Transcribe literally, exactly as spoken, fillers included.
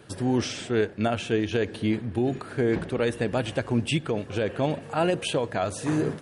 Wzdłuż naszej rzeki Bug, która jest najbardziej taką dziką rzeką, ale przy okazji